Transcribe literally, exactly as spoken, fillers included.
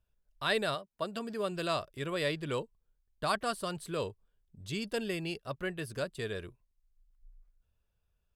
ఆయన పంతొమ్మిది వందల ఇరవై ఐదులో టాటా సన్స్లో జీతంలేని అప్రెంటిస్గా చేరారు.